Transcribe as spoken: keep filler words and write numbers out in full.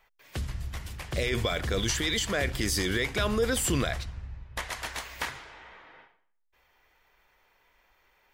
Evbark Alışveriş Merkezi reklamları sunar.